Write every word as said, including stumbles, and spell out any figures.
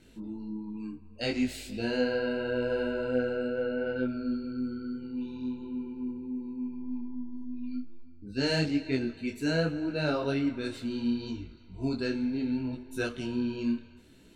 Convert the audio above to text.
ألف لام ذلك الكتاب لا ريب فيه هدى للمتقين